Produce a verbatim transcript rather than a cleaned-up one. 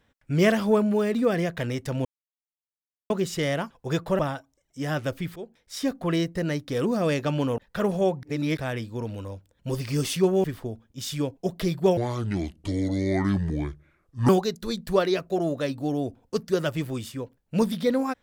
Mĩaraho ĩmwe riũa rĩakanĩte mũno, ũgĩcera ũgĩkora ya thabibũ ciakũrĩte na ikeruha wega mũno, karũhonge karĩ igũrũ mũno. Mũthigi ũcio wa thabibũ icio ũkĩigua wanyotorwo rĩmwe na ũgĩtua itua rĩa kũrũga igũrũ ũtue thabibũ icio. Mũthigi nĩ wa